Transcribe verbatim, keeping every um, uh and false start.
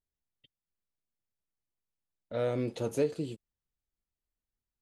Ähm, tatsächlich